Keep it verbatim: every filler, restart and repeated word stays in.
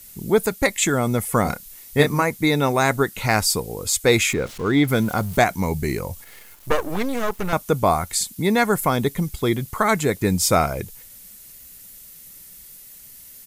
with a picture on the front. It might be an elaborate castle, a spaceship, or even a Batmobile. But when you open up the box, you never find a completed project inside.